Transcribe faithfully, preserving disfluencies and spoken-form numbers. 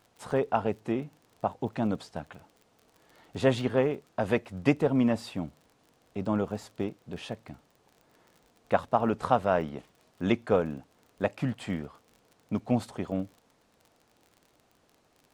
serai arrêté par aucun obstacle. J'agirai avec détermination et dans le respect de chacun. Car par le travail, l'école, la culture, nous construirons